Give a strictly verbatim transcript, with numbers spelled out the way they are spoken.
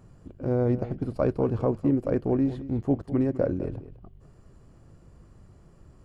آه اذا حبيتوا تعيطوا لي خاوتي ما تعيطوليش من فوق ثمانية تاع الليل.